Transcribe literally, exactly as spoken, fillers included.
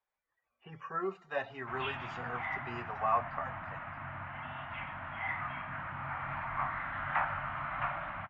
He proved that he really deserved to be the wild card pick.